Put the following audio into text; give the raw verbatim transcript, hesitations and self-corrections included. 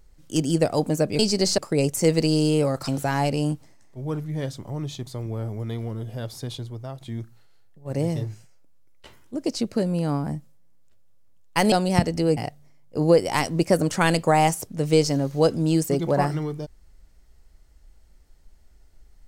it either opens up your need you to show creativity or anxiety. But what if you had some ownership somewhere when they want to have sessions without you? What if? Can... Look at you putting me on. I need to tell me how to do it. What I, because I'm trying to grasp the vision of what music. Would I? With that.